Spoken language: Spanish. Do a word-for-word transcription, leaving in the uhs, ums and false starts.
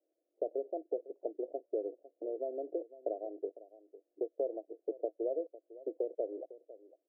Se aprecian por sus complejas flores, normalmente fragantes, de formas espectaculares y corta vida.